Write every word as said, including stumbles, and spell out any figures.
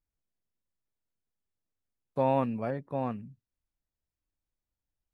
कौन भाई कौन?